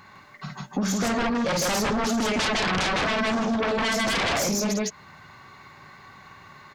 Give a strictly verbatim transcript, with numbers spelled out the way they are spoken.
Uste dut, esaldi guztietan amagoan dugu egin ezin